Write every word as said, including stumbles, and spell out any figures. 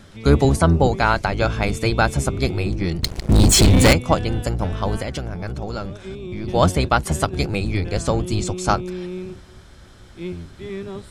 據報新報價大約係四百七十億美元，而前者確認正同後者進行緊討論。如果四百七十億美元嘅數字屬實，